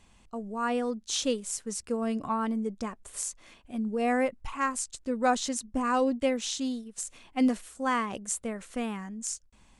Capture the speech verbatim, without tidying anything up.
A wild chase was going on in the depths, and where it passed the rushes bowed their sheaves, and the flags their fans.